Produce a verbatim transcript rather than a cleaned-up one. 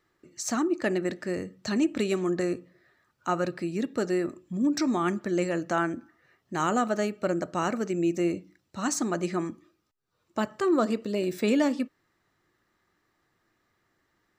சாமி கண்ணுவிற்கு தனி பிரியம் உண்டு. அவருக்கு இருப்பது மூன்றும் ஆண் பிள்ளைகள்தான். நாலாவதாய் பிறந்த பார்வதி மீது பாசம் அதிகம். பத்தாம் வகுப்பிலே ஃபெயிலாகி